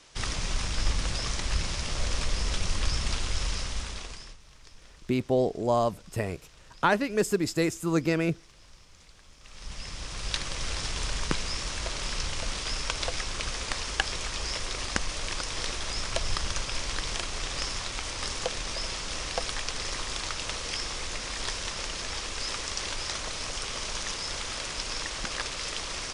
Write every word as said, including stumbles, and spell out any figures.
People love Tank. I think Mississippi State's still a gimme.